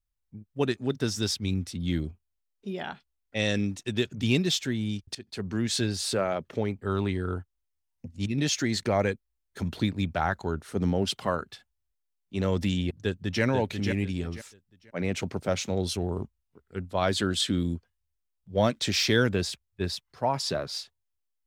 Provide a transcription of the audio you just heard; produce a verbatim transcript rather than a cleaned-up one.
what it, what does this mean to you? Yeah. And the, the industry, to, to Bruce's uh, point earlier, the industry's got it completely backward for the most part. You know, the, the, the general the, the community the, of the, the financial professionals or advisors who want to share this, this process